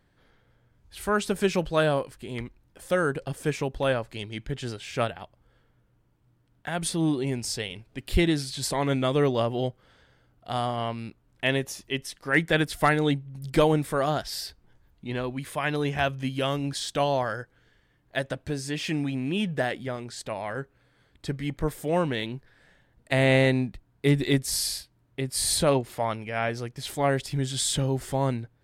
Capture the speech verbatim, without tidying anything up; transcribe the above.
His first official playoff game, third official playoff game, he pitches a shutout. Absolutely insane. The kid is just on another level. Um, and it's it's great that it's finally going for us. You know, we finally have the young star at the position we need that young star to be performing. And it, it's it's so fun, guys. Like, this Flyers team is just so fun.